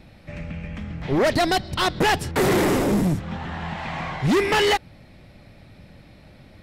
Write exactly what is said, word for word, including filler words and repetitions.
ወደ መጣበት ይመለስ